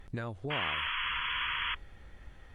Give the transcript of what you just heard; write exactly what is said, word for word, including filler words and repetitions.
Now why?